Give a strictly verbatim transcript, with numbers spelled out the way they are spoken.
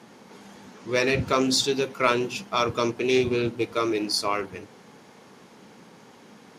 When it comes to the crunch, our company will become insolvent.